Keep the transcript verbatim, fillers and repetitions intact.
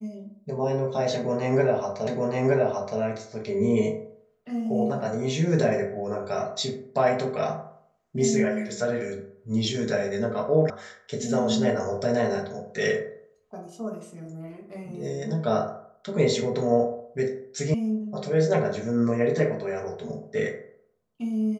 で、前の会社ごねんぐらい働ごねんぐらい働いた時に、こうなんかにじゅう代でこうなんか失敗とかミスが許されるにじゅう代でなんか大きな決断をしないのはもったいないなと思って、やっぱりそうですよね。で、なんか特に仕事もべ次、まあ、とりあえずなんか自分のやりたいことをやろうと思って、